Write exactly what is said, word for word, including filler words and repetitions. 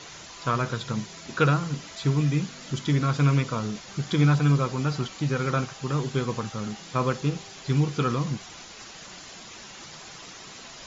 చాలా కష్టం. ఇక్కడ శివుంది సృష్టి వినాశనమే కాదు సృష్టి వినాశనమే కాకుండా సృష్టి జరగడానికి కూడా ఉపయోగపడతాడు. కాబట్టి త్రిమూర్తులలో